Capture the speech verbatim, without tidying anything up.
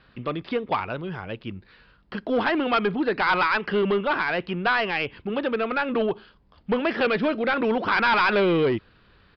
ตอนนี้เที่ยงกว่าแล้วไม่หาอะไรกินคือกูให้มึงมาเป็นผู้จัดการร้านคือมึงก็หาอะไรกินได้ไงมึงไม่จำเป็นต้องมานั่งดูมึงไม่เคยมาช่วยกูนั่งดูลูกค้าหน้าร้านเลย